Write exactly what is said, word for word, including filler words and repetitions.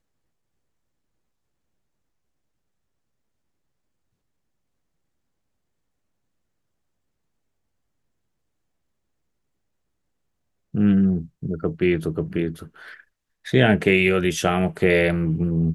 Mm, ho capito, ho capito. Sì, anche io diciamo che mm,